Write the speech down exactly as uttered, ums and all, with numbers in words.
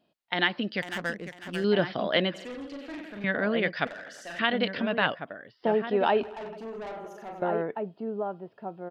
And I think your cover is beautiful, and it's really different from your earlier covers. So how did it come about? Thank you. I, I do love this cover. I, I do love this cover.